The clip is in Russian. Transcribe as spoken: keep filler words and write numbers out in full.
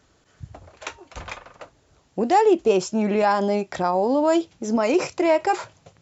удали песню Юлианны Карауловой из моих треков.